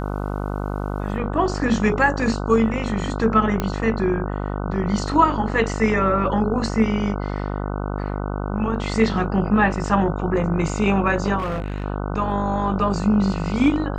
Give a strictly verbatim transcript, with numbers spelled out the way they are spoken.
Je pense que je vais pas te spoiler, je vais juste te parler vite fait de, de l'histoire. En fait, c'est euh, en gros, c'est moi, tu sais, je raconte mal, c'est ça mon problème. Mais c'est, on va dire, euh, dans, dans une ville